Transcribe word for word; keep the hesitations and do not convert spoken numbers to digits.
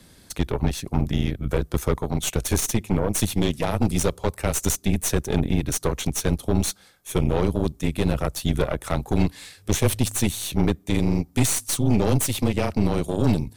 Es geht auch nicht um die Weltbevölkerungsstatistik. neunzig Milliarden, dieser Podcast des D Z N E, des Deutschen Zentrums für neurodegenerative Erkrankungen, beschäftigt sich mit den bis zu neunzig Milliarden Neuronen,